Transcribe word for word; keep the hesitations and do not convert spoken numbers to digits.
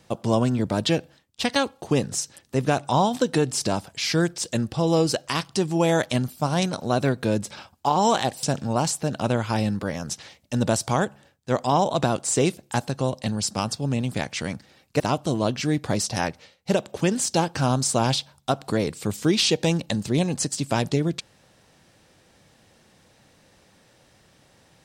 Blowing your budget? Check out Quince. They've got all the good stuff, shirts and polos, activewear, and fine leather goods, all at less than other high-end brands. And the best part? They're all about safe, ethical, and responsible manufacturing. Get out the luxury price tag. Hit up quince.com slash upgrade for free shipping and three sixty-five day return.